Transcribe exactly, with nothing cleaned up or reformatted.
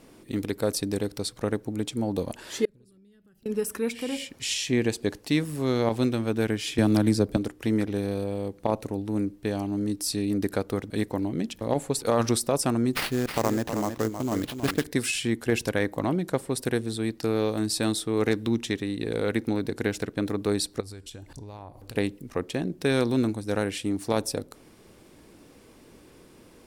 implicații directe asupra Republicii Moldova. Și economia va fi în descreștere? Și, și respectiv, având în vedere și analiza pentru primele patru luni pe anumiți indicatori economici, au fost ajustați anumite parametri macroeconomici. Respectiv și creșterea economică a fost revizuită în sensul reducerii ritmului de creștere pentru doisprezece la trei la sută, luând în considerare și inflația